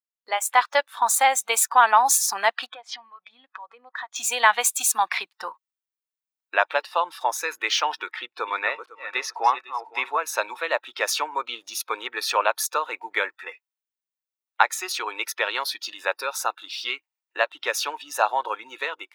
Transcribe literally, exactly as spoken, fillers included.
La start-up française Descoin lance son application mobile pour démocratiser l'investissement crypto. La plateforme française d'échange de crypto-monnaies, Descoin, dévoile sa nouvelle application mobile disponible sur l'App Store et Google Play. Axée sur une expérience utilisateur simplifiée, l'application vise à rendre l'univers des